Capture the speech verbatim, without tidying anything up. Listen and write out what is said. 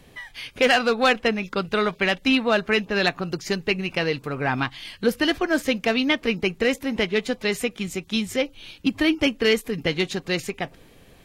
Gerardo Huerta en el control operativo, al frente de la conducción técnica del programa. Los teléfonos en cabina treinta y tres, treinta y ocho, trece, quince, quince y treinta y tres, treinta y ocho, trece, catorce.